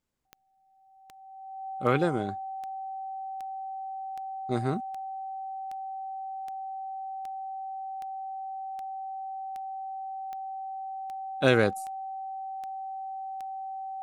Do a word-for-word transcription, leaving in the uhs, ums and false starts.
Öyle mi? Hı hı. Evet.